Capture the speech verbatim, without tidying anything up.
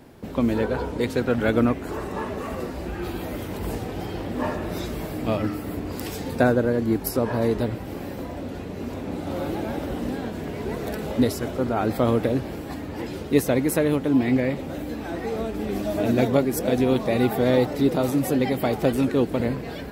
आपको मिलेगा, देख सकते हो ड्रैगन ओक और तरह तरह का गिफ्ट शॉप है इधर, देख सकते हो द अल्फा होटल। ये सारे के सारे होटल महंगा है, लगभग इसका जो टैरिफ है थ्री थाउजेंड से लेकर फाइव थाउजेंड के ऊपर है।